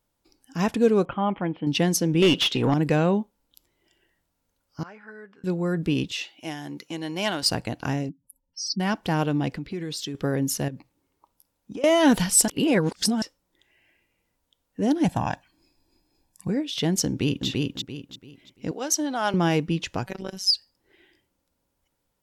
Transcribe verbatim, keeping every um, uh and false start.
I have to go to a conference in Jensen Beach. Do you want to go? I heard the word beach, and in a nanosecond, I snapped out of my computer stupor and said, yeah, that's not. Then I thought, where's Jensen Beach? Beach, beach, beach. It wasn't on my beach bucket list.